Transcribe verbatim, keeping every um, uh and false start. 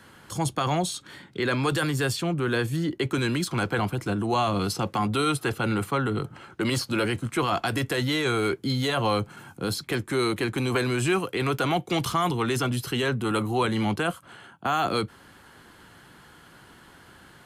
transparence et la modernisation de la vie économique, ce qu'on appelle en fait la loi euh, Sapin deux. Stéphane Le Foll, le, le ministre de l'Agriculture, a, a détaillé euh, hier euh, quelques, quelques nouvelles mesures, et notamment contraindre les industriels de l'agroalimentaire à... Euh,